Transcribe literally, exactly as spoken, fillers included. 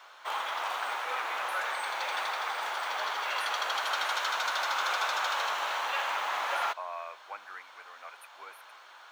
Uh, wondering whether or not it's worth